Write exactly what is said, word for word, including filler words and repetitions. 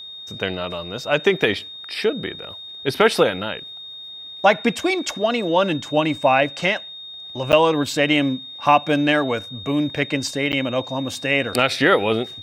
that they're not on this. I think they sh- should be, though, especially at night. Like, between twenty-one and twenty-five, can't LaVell Edwards Stadium hop in there with Boone Pickens Stadium at Oklahoma State? Or last year it wasn't.